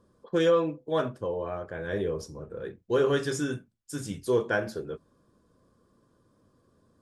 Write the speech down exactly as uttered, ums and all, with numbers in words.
会用罐头啊、橄榄油什么的，我也会就是自己做单纯的